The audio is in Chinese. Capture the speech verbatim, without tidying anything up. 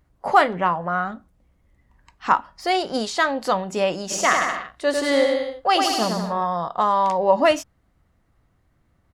困扰吗？好，所以以上总结一下，就是为什么呃我会